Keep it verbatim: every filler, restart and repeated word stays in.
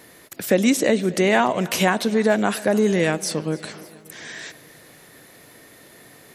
verließ er Judäa und kehrte wieder nach Galiläa zurück.